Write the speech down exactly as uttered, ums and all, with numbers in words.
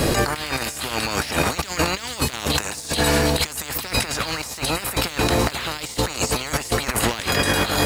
running in slow motion. We don't know about this because the effect is only significant at high speeds, near the speed of light.